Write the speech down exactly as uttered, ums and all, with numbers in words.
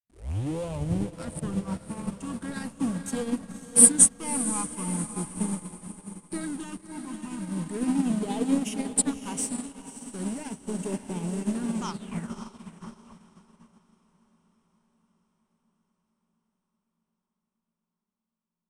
Asọ̀nàfotográfì jẹ́ sísítẹ́ẹ̀mù afọ̀nàfọ̀kan tó ń jẹ́ kí gbogbo ibùdó ní ilẹ̀ ayé ṣeé tọ́ka sí pẹ̀lú àkójọpọ̀ àwọn nọ́mbà kan.